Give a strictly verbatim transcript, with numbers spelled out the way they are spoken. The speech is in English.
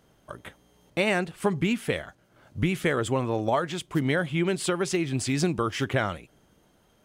And from BeFair. BeFair is one of the largest premier human service agencies in Berkshire County.